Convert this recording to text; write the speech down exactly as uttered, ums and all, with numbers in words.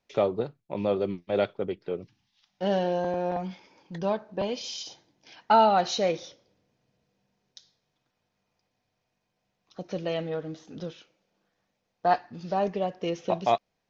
kaldı? Onları da merakla bekliyorum. Ee, dört beş. Aa şey hatırlayamıyorum. Dur. Be- Belgrad değil, A- A- Sırbistan.